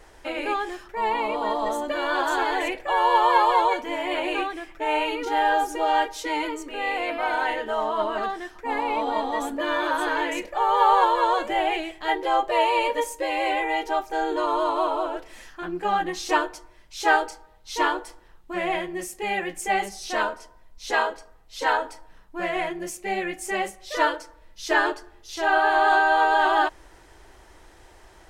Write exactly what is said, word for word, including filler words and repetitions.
We're gonna pray all when the night, all day. Angels watching me, my Lord. We're gonna pray all when the night, all day, and obey the Spirit of the Lord. I'm gonna shout, shout, shout, when the Spirit says shout, shout, shout, when the Spirit says shout, shout, shout.